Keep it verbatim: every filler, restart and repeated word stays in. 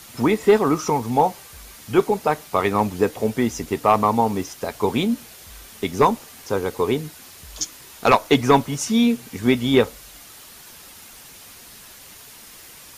Vous pouvez faire le changement de contact. Par exemple, vous êtes trompé, c'était pas à maman, mais c'était à Corinne. Exemple, message à Corinne. Alors, exemple ici, je vais dire